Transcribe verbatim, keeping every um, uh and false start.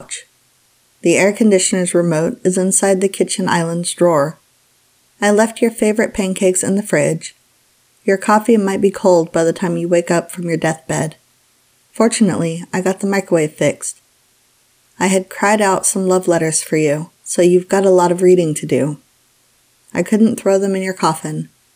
The air conditioner's remote is inside the kitchen island's drawer. I left your favorite pancakes in the fridge. Your coffee might be cold by the time you wake up from your deathbed. Fortunately, I got the microwave fixed. I had cried out some love letters for you, so you've got a lot of reading to do. I couldn't throw them in your coffin,